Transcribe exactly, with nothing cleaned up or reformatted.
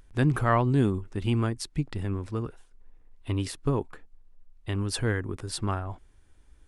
Then Carl knew that he might speak to him of Lilith, and he spoke, and was heard with a smile.